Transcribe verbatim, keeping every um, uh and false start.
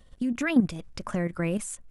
You dreamed it, declared Grace.